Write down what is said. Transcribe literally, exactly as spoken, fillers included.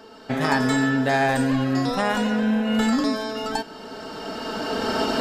ทันดันทัน